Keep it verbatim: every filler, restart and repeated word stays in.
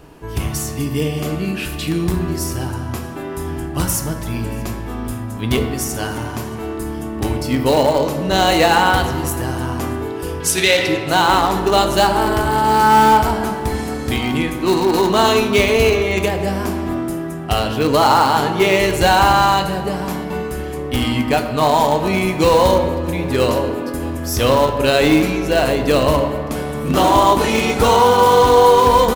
Если веришь в чудеса, посмотри в небеса. Путеводная звезда светит нам в глаза. Ты не думай, не гадай, а желание загадай. И как Новый год придет, все произойдет. В Новый год